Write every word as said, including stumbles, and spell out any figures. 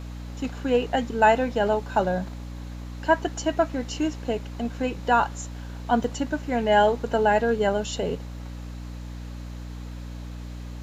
to create a lighter yellow color. Cut the tip of your toothpick and create dots on the tip of your nail with a lighter yellow shade.